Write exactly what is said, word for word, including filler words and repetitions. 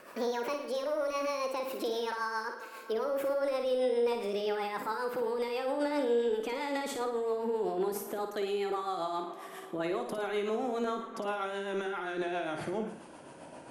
يفجرونها تفجيرا يوفون بالنذر ويخافون يوما كان شره مستطيرا ويطعمون الطعام على حبه